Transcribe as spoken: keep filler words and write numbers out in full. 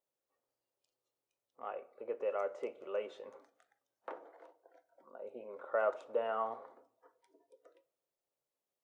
Like, look at that articulation. Like, he can crouch down.